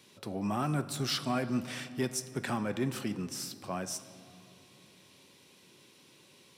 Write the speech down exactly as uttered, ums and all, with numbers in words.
Romane zu schreiben. Jetzt bekam er den Friedenspreis.